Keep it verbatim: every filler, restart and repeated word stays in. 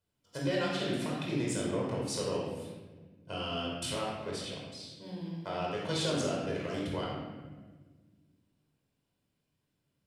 And then actually Franklin is a lot of sort of uh, trap questions. Mm. Uh, the questions are the right one,